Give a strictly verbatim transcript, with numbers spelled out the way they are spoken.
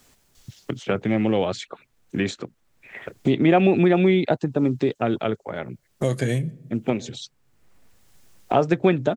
Pues ya tenemos lo básico. Listo. Mi- Mira, mu- mira muy atentamente al, al cuaderno. Ok. Entonces, haz de cuenta